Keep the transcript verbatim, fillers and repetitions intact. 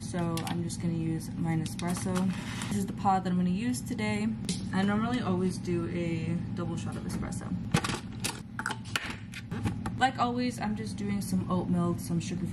So I'm just going to use my Nespresso. This is the pod that I'm going to use today. I normally always do a double shot of espresso. Like always, I'm just doing some oat milk, some sugar